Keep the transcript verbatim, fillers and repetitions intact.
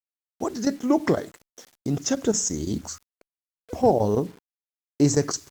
What does it look like? In chapter six, Paul is explaining